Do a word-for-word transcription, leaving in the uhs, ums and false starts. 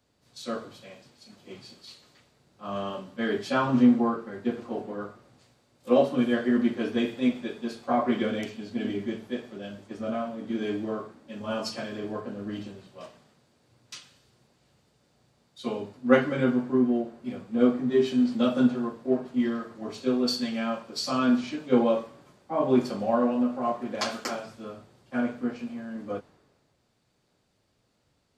circumstances and cases. Um, very challenging work, very difficult work. But ultimately they're here because they think that this property donation is going to be a good fit for them, because not only do they work in Lowndes County, they work in the region as well. So recommended approval, you know, no conditions, nothing to report here. We're still listening out. The signs should go up probably tomorrow on the property to advertise the county commission hearing, but